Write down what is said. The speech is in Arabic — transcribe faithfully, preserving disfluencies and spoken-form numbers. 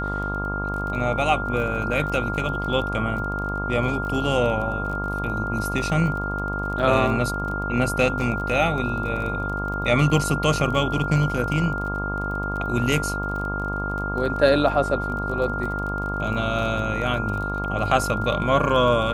انا بلعب لعبت قبل كده بطولات كمان. بيعملوا بطولة في البلاي ستيشن. آه، اه الناس الناس تقدم وبتاع وال يعملوا دور ستاشر بقى ودور اتنين وتلاتين واللي يكسب. وانت ايه اللي حصل في البطولات دي؟ انا يعني على حسب بقى، مرة